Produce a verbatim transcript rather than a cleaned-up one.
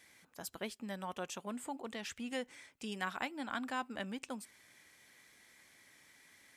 Das berichten der Norddeutsche Rundfunk und der Spiegel, die nach eigenen Angaben Ermittlungs